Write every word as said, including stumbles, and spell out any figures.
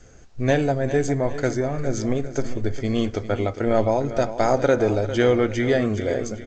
Nella medesima occasione Smith fu definito per la prima volta "padre della geologia inglese".